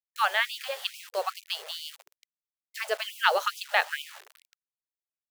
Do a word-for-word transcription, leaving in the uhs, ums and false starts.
ก่อนหน้านี้ก็ยังเห็นตัวปกติดีใครจะไปรู้ล่ะว่าเขาคิดแบบไหน